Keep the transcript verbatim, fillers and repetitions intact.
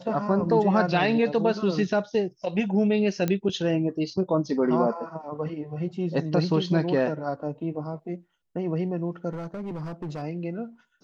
अच्छा हाँ अपन तो मुझे वहां याद आ जाएंगे गया तो वो बस ना। उस हिसाब से सभी घूमेंगे, सभी कुछ रहेंगे, तो इसमें कौन सी बड़ी हाँ बात है। हाँ हाँ, वही वही चीज इतना वही चीज मैं सोचना नोट क्या है। कर रहा था कि वहां पे, नहीं वही मैं नोट कर रहा था कि वहां पे जाएंगे ना,